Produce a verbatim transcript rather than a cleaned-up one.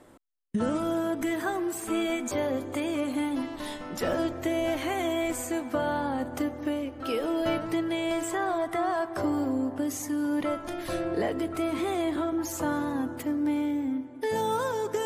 लोग हमसे जलते हैं जलते हैं इस बात पे, क्यों इतने ज्यादा खूबसूरत लगते हैं हम साथ में।